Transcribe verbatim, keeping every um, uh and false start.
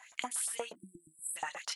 and say that